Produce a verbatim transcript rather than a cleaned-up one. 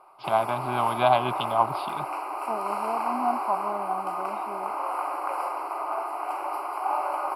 起来，但是我觉得还是挺了不起的。对，我觉得今天跑步的人也都是